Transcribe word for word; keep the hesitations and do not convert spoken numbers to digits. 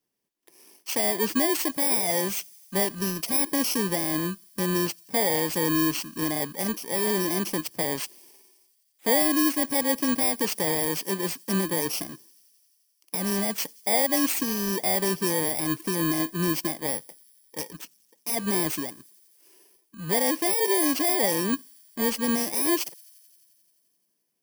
So it's no surprise that the tapestry then, in these pairs, or in these, you know, ent- entrance pairs, for these Republican caucus bearers, it was immigration. I mean, that's all they see, all they hear, and Fear News Network. It's ad nauseum. What I found very telling was when they asked